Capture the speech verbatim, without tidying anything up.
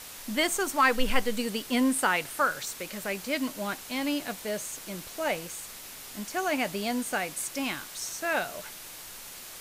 This is why we had to do the inside first, because I didn't want any of this in place until I had the inside stamped. So